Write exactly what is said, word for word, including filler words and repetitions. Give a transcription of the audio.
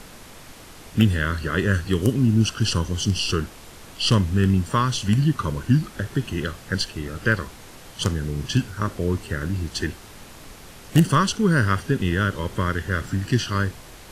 Min herre, jeg er Jeronimus Christoffersens søn, som med min fars vilje kommer hid at begære hans kære datter, som jeg nogen tid har båret kærlighed til. Min far skulle have haft den ære at opvarte herre Filkeshej,